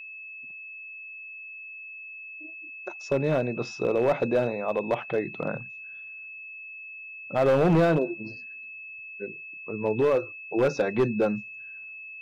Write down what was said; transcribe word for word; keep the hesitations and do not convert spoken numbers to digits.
أحسن يعني، بس لو واحد يعني على الله حكايته يعني. على العموم يعني الموضوع واسع جدا.